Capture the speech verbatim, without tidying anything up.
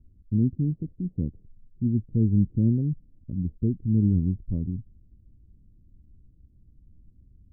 In eighteen sixty-six, he was chosen chairman of the state committee of his party.